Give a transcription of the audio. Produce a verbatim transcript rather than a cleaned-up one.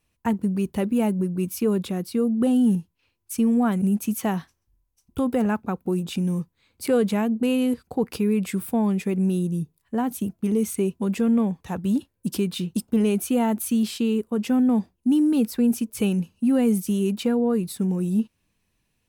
agbègbè tàbí agbègbè tí ọjà tí ó gbẹ̀yìn ti ń wà ní títà. Tó bẹ́ẹ̀ lápapọ̀ ìjìnnà tí ọjà gbé kò kéré ju four hundred máìlì láti ìpilẹ̀ṣẹ̀ ọjọ́ náà tàbí ìkejì. Ìpìlẹ̀ tí a ti ṣe ọjọ́ náà. Ní May twenty ten, U S D A jẹ́wọ́ ìtumọ̀ yìí.